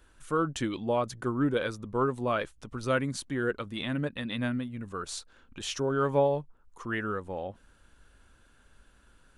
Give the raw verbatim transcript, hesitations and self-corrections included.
referred to lauds Garuda as the bird of life, the presiding spirit of the animate and inanimate universe, destroyer of all, creator of all.